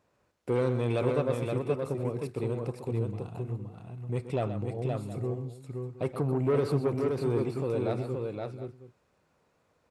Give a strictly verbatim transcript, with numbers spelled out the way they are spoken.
Pero en, en la ruta pacifista es como experimentos con humanos. Mezclan, mezclan monstruos. Hay como un lore súper fuerte del hijo del Asgard.